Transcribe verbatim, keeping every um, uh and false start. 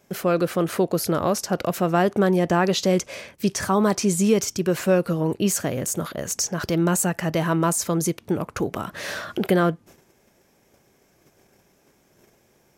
Folge von Fokus Nahost hat Offer Waldmann ja dargestellt, wie traumatisiert die Bevölkerung Israels noch ist, nach dem Massaker der Hamas vom siebten Oktober. Und genau